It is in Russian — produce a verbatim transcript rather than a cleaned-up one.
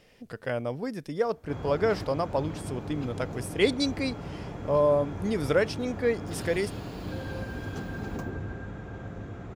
какая она выйдет. И я вот предполагаю, что она получится вот именно такой средненькой, э, невзрачненькой и, скорее